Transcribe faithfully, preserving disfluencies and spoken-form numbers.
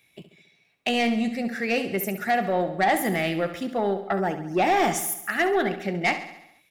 And you can create this incredible resume where people are like, yes, I want to connect